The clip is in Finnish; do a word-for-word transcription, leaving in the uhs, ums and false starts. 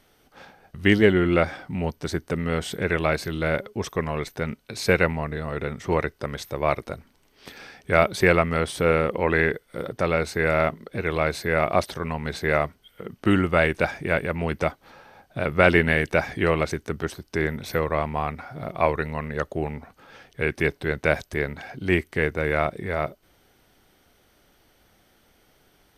viljelylle, mutta sitten myös erilaisille uskonnollisten seremonioiden suorittamista varten. Ja siellä myös oli tällaisia erilaisia astronomisia pylväitä ja, ja muita välineitä, joilla sitten pystyttiin seuraamaan auringon ja kuun ja tiettyjen tähtien liikkeitä ja, ja